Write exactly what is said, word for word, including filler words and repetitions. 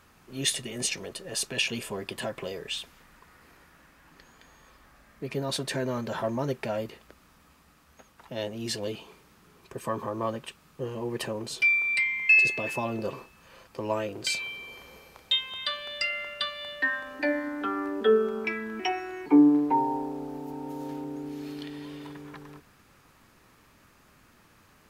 used to the instrument, especially for guitar players. We can also turn on the harmonic guide and easily perform harmonic uh, overtones just by following the, the lines.